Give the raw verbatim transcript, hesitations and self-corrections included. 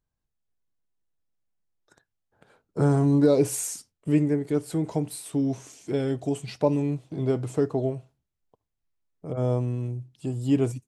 Ähm, ja, es, wegen der Migration kommt es zu äh, großen Spannungen in der Bevölkerung. Ähm, ja, jeder sieht